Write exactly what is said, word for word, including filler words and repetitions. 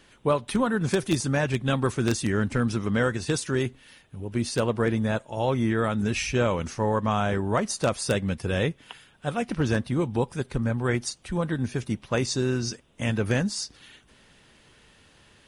Well, two hundred fifty is the magic number for this year in terms of America's history, and we'll be celebrating that all year on this show. And for my Right Stuff segment today, I'd like to present to you a book that commemorates two hundred fifty places and events